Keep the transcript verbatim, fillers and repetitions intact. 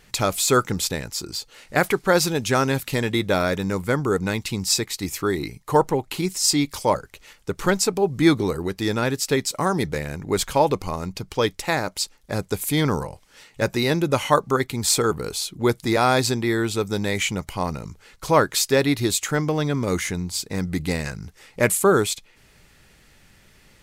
tough circumstances. After President John F. Kennedy died in November of nineteen sixty-three, Corporal Keith C. Clark, the principal bugler with the United States Army Band, was called upon to play taps at the funeral. At the end of the heartbreaking service, with the eyes and ears of the nation upon him, Clark steadied his trembling emotions and began. At first,